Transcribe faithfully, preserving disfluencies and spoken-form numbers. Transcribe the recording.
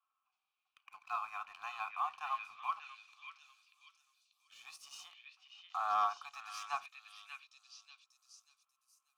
Donc là, regardez, là il y a un terrain de football, juste ici, à côté de Synapse.